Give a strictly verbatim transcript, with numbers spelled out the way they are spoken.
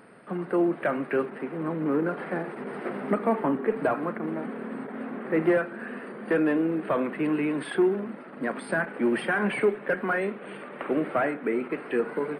Ông tu trần trượt thì cái ngôn ngữ nó khác, nó có phần kích động ở trong đó, thấy chưa? Cho nên phần thiên liêng xuống nhập xác dù sáng suốt cách mấy cũng phải bị cái trượt của cái